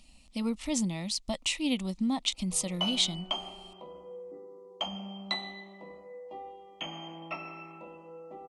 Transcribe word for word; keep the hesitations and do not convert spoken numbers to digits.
They were prisoners, but treated with much consideration.